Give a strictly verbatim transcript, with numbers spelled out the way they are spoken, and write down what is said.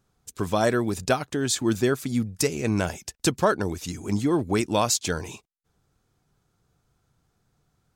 Provider with doctors who are there for you day and night to partner with you in your weight loss journey.